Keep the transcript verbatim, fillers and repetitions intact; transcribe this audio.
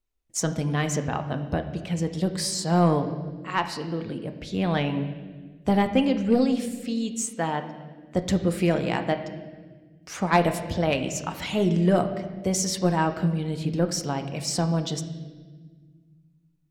something nice about them, but because it looks so absolutely appealing that I think it really feeds that, the topophilia, that pride of place, of, hey, look, this is what our community looks like if someone just